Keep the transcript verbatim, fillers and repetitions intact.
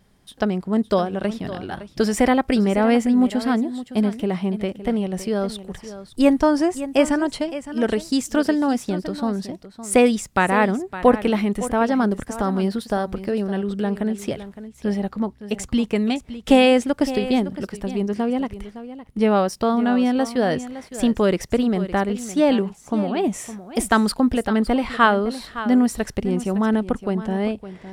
también como en toda la región al lado. Entonces era la primera vez en muchos años en el que la gente tenía la ciudad oscura. Y entonces, esa noche, los registros del novecientos once se dispararon porque la gente estaba llamando porque estaba muy asustada porque veía una luz blanca en el cielo. Entonces era como, explíquenme, ¿qué es lo que estoy viendo? Lo que estás viendo es la Vía Láctea. Llevabas toda una vida en las ciudades sin poder experimentar el cielo como es. Estamos completamente alejados de nuestra experiencia humana por cuenta de